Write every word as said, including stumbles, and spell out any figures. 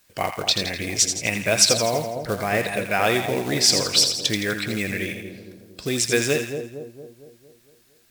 opportunities, and best of all, provide a valuable resource to your community. Please visit